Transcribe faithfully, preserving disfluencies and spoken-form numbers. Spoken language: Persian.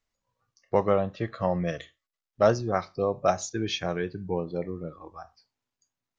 با گارانتی کامل، بعضی وقتا بسته به شرایط بازار و رقابت.